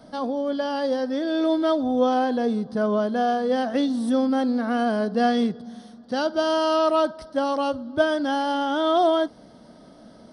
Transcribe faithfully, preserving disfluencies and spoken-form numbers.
إنه لا يذل من واليت ولا يعز من عاديت، تباركت ربنا